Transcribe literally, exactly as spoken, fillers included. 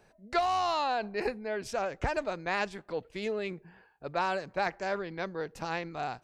gone. And there's a, kind of a magical feeling about it. In fact, I remember a time uh,